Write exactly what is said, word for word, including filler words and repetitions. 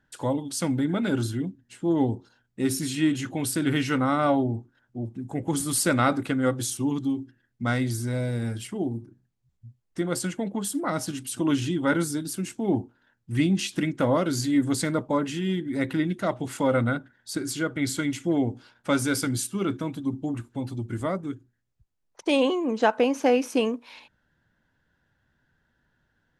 Psicólogos são bem maneiros, viu? Tipo, esses de, de conselho regional, o concurso do Senado, que é meio absurdo, mas é, tipo, tem bastante concurso massa de psicologia, e vários deles são, tipo, vinte trinta horas e você ainda pode é, clinicar por fora, né? Você você já pensou em, tipo, fazer essa mistura, tanto do público quanto do privado? Sim, já pensei, sim.